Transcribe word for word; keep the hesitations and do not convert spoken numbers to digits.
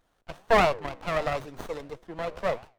I fired my paralysing cylinder through my throat.